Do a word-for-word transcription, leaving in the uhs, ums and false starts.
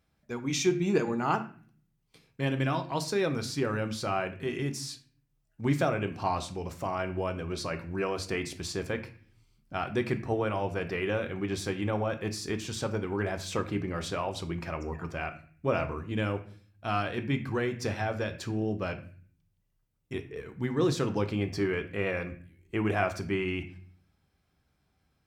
that we should be that we're not? Man, I mean, I'll, I'll say on the C R M side, it, it's we found it impossible to find one that was like real estate specific. Uh, they could pull in all of that data, and we just said, you know what, it's it's just something that we're gonna have to start keeping ourselves, so we can kind of work with that. Whatever, you know, uh, it'd be great to have that tool, but it, it, we really started looking into it, and it would have to be